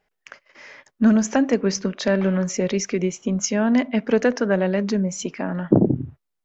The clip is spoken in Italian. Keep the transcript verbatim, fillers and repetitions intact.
Nonostante questo uccello non sia a rischio di estinzione, è protetto dalla legge messicana.